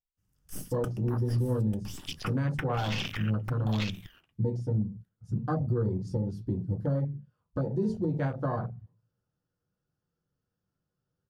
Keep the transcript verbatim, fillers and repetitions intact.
So we've been doing this, and that's why, you know, kind of want to make some some upgrades, so to speak, okay? But this week I thought,